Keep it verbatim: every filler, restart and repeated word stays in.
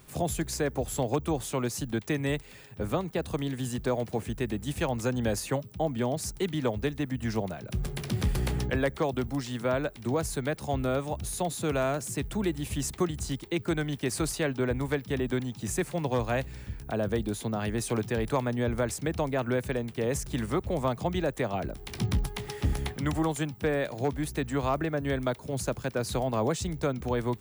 Franc succès pour son retour sur le site de Tenay. vingt-quatre mille visiteurs ont profité des différentes animations, ambiances et bilans dès le début du journal. L'accord de Bougival doit se mettre en œuvre. Sans cela, c'est tout l'édifice politique, économique et social de la Nouvelle-Calédonie qui s'effondrerait. À la veille de son arrivée sur le territoire, Manuel Valls met en garde le F L N K S qu'il veut convaincre en bilatéral. Nous voulons une paix robuste et durable. Emmanuel Macron s'apprête à se rendre à Washington pour évoquer